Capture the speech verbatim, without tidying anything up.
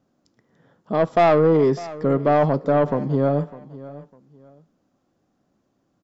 how far away is Kerbau Hotel from here?